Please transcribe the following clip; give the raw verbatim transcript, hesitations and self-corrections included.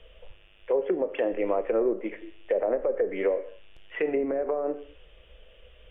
ဒေါ်စုမပြန်ခင်မှာကျွန်တော်တို့ဒီ data နဲ့ပတ်သက်ပြီးတော့ Cindy Melbourne